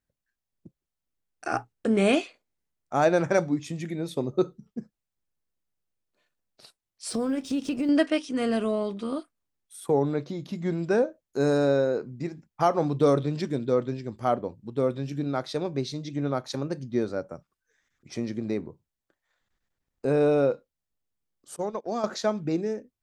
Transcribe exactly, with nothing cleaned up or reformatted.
A- ne? Aynen aynen, bu üçüncü günün sonu. Sonraki iki günde peki neler oldu? Sonraki iki günde e, bir pardon, bu dördüncü gün dördüncü gün pardon. Bu dördüncü günün akşamı, beşinci günün akşamında gidiyor zaten. Üçüncü gün değil bu. E, Sonra o akşam beni